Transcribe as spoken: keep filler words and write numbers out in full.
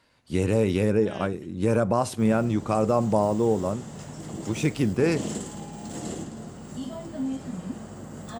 Yere yere Evet. ay- yere basmayan, yukarıdan bağlı olan bu şekilde